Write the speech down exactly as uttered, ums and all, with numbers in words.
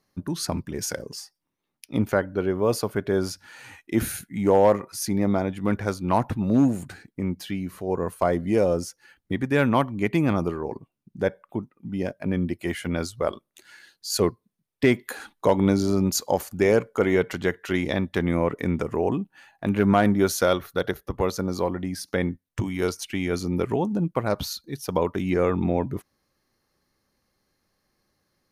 to someplace else. In fact, the reverse of it is, if your senior management has not moved in three, four, or five years, maybe they are not getting another role. That could be a, an indication as well. So take cognizance of their career trajectory and tenure in the role, and remind yourself that if the person has already spent two years, three years in the role, then perhaps it's about a year more before